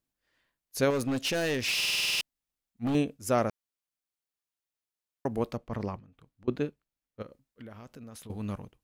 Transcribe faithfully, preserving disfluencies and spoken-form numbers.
Це означає, що ми зараз робота парламенту буде лягати на слугу народу.